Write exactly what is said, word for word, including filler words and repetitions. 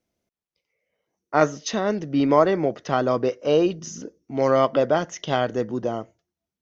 از چند بیمار مبتلا به ایدز مراقبت کرده بودم.